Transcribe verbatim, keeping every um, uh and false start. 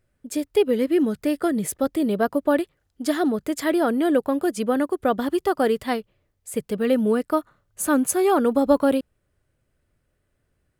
ଯେତେବେଳେ ବି ମୋତେ ଏକ ନିଷ୍ପତ୍ତି ନେବାକୁ ପଡ଼େ ଯାହା ମୋତେ ଛାଡ଼ି ଅନ୍ୟ ଲୋକଙ୍କ ଜୀବନକୁ ପ୍ରଭାବିତ କରିଥାଏ, ସେତେବେଳେ ମୁଁ ଏକ ସଂଶୟ ଅନୁଭବ କରେ।